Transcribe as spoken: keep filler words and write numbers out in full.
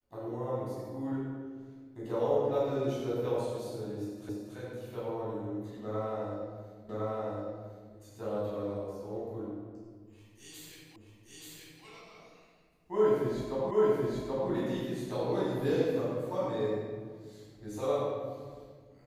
pas loin, donc c'est cool. Donc il y a vraiment plein de, de choses à faire en Suisse. euh, et C'est très, c'est très différent, le, le climat, euh, et cetera. Tu vois, c'est vraiment cool. Et il fait, et il fait beau là-bas. Ouais, il fait super beau, il fait super beau l'été, il fait super beau l'hiver, il fait un peu froid, mais, mais ça va.